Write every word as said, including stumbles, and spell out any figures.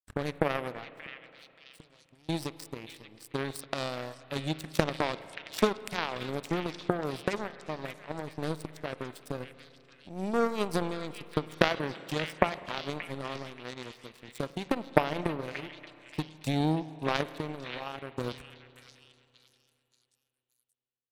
twenty-four hour live music stations. There's uh, a YouTube channel called Chill Cow, and what's really cool is they went from like almost no subscribers to millions and millions of subscribers just by having an online radio station. So if you can find a way to do live streaming a lot of those